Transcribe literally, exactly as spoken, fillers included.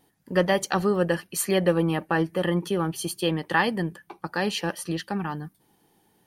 Гадать о выводах исследования по альтернативам системе Trident пока еще слишком рано.